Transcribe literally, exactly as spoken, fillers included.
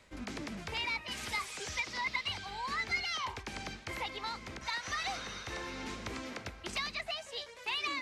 テラ天使が必殺技で大暴れ。ウサギも頑張る。美少女戦士セーラー